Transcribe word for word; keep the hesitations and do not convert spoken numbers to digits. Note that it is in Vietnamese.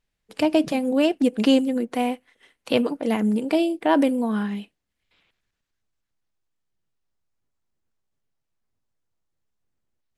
các cái trang web dịch game cho người ta, thì em vẫn phải làm những cái cái đó bên ngoài.